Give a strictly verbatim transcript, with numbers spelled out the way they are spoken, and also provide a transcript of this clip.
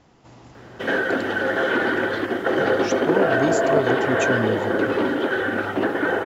что быстро выключил музыку